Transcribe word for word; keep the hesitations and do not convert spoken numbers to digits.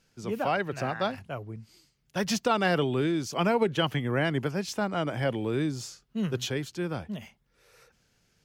They're yeah, favourites, nah, aren't they? They'll win. They just don't know how to lose. I know we're jumping around here, but they just don't know how to lose. Mm. The Chiefs, do they? Yeah.